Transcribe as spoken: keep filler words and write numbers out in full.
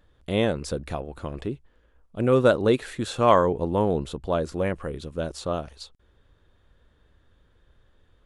"And," said Cavalcanti, "I know that Lake Fusaro alone supplies lampreys of that size."